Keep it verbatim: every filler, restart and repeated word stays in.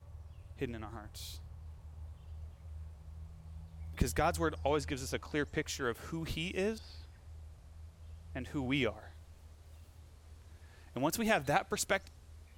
hidden in our hearts. Because God's word always gives us a clear picture of who he is and who we are. And once we have that perspective,